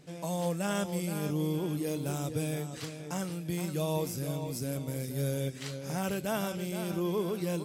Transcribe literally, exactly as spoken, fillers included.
عالمی روی لبه انبیا زمزمه هر دمی روی